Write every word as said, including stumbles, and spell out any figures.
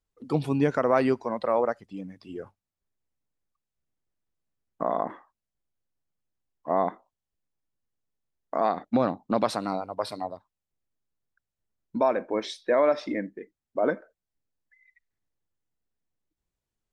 Confundí a Carvalho con otra obra que tiene, tío. Ah, ah, ah. Bueno, no pasa nada, no pasa nada. Vale, pues te hago la siguiente, ¿vale?